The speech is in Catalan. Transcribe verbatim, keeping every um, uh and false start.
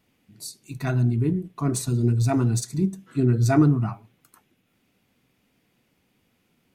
I cada nivell consta d'un examen escrit i un examen oral.